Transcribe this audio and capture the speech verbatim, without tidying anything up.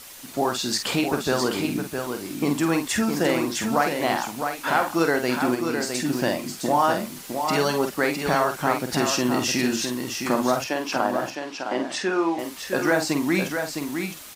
forces capability, capability in doing two in things doing two right things now. Right How good are they How doing these they two doing things? Two One, things. Dealing with great dealing power with competition, power competition issues, issues from Russia and China. Russia and, China. and two, and two addressing, re- addressing re-